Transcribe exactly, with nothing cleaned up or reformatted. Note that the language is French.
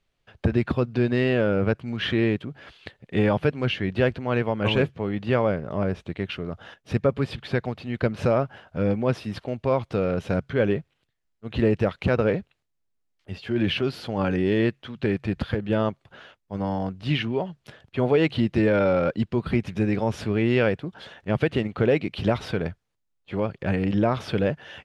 T'as des crottes de nez, euh, va te moucher et tout. Et en fait, moi, je suis directement allé voir ma Ah ouais. chef pour lui dire, ouais, ouais, c'était quelque chose, hein. C'est pas possible que ça continue comme ça. Euh, moi, s'il se comporte, euh, ça a pu aller. Donc, il a été recadré. Et si tu veux, les choses sont allées, tout a été très bien pendant dix jours. Puis on voyait qu'il était euh, hypocrite, il faisait des grands sourires et tout. Et en fait, il y a une collègue qui l'harcelait. Tu vois, elle- il la harcelait.